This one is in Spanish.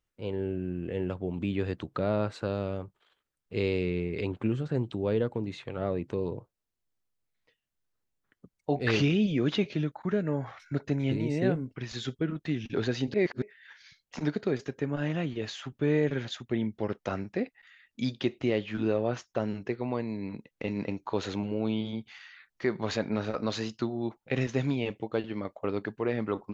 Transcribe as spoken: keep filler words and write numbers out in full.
en, en los bombillos de tu casa, eh, e incluso hasta en tu aire acondicionado y todo. Ok, Eh, oye, qué locura, no, no tenía sí, ni idea, sí, me parece súper útil. O sea, siento que, siento que todo este tema de la I A es súper, súper importante y que te ayuda bastante como en, en, en cosas muy, que, o sea, no, sé no sé si tú eres de mi época, yo me acuerdo que, por ejemplo,